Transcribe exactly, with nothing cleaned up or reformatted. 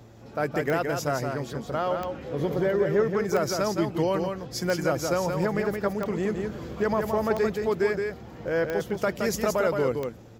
Está integrado nessa região central. Nós vamos fazer a reurbanização do entorno, sinalização, realmente vai ficar muito lindo. E é uma forma de a gente poder é, possibilitar que esse trabalhador